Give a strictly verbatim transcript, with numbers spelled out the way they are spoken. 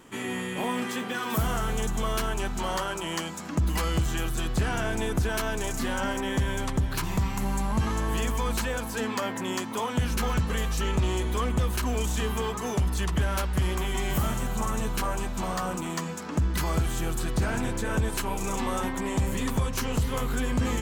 Он тебя манит, манит, манит, твое сердце тянет, тянет, тянет к нему. В его сердце магнит, он лишь боль причинит, только вкус его губ тебя пьянит. Манит, манит, манит, манит, твое сердце тянет, тянет, словно магнит. В его чувствах лимит.